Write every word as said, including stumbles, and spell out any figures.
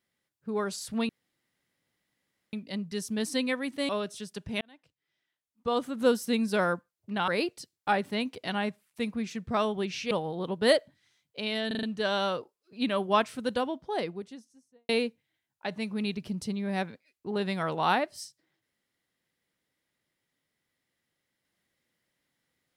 who are swinging and dismissing everything. Oh, it's just a panic. Both of those things are not great, I think, and I think we should probably shill a little bit and, uh, you know, watch for the double play, which is to say, I think we need to continue having living our lives.